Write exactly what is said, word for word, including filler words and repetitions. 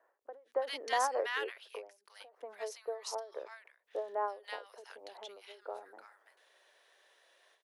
But it doesn't, but it doesn't matter, matter, he exclaimed, pressing, pressing her still harder, harder, though now without touching a hem of her garment.